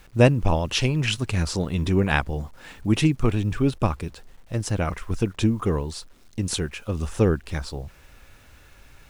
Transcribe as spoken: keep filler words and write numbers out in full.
Then Paul changed the castle into an apple, which he put into his pocket, and set out with the two girls in search of the third castle.